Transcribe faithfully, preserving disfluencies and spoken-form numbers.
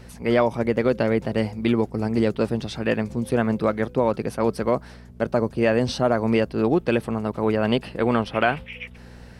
Gehiago jakiteko eta baita ere Bilboko langile autodefentsa sarearen funtzionamentua gertuagotik ezagutzeko bertako kidea den Sara gonbidatu dugu, telefonoan daukagu jadanik. Egunon, Sara?